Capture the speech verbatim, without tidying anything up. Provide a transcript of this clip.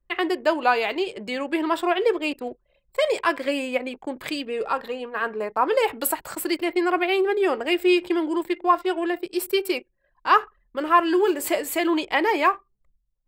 عند الدولة، يعني ديروا به المشروع اللي بغيتو. ثاني اغري يعني يكون بريفي واغري من عند ليطا مليح، بصح تخسري ثلاثين أربعين مليون غير في كيما نقولوا في كوافير ولا في استيتيك. اه من نهار الاول سالوني انايا